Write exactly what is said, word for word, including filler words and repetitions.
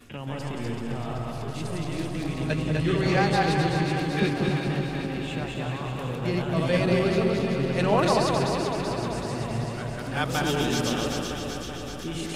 Your reaction is in order. Absolutely.